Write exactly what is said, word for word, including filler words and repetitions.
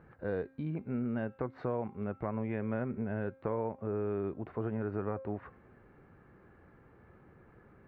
I to, co planujemy, to utworzenie rezerwatów